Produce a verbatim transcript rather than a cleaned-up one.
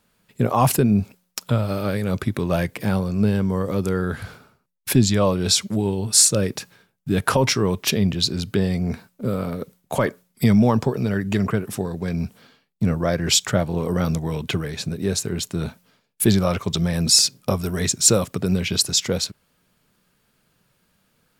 you know, often, uh, you know, people like Alan Lim or other physiologists will cite the cultural changes as being uh, quite, you know, more important than are given credit for when, you know, riders travel around the world to race. And that, yes, there's the physiological demands of the race itself, but then there's just the stress.